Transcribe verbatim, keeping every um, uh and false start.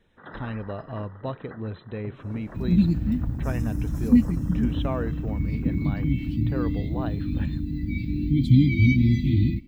kind of a, a bucket list day for me. Please try not to feel too sorry for me in my terrible life.